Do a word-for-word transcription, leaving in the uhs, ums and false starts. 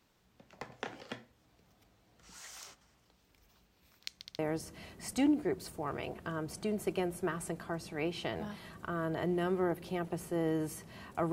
There's student groups forming, um, Students Against Mass Incarceration, wow. on a number of campuses around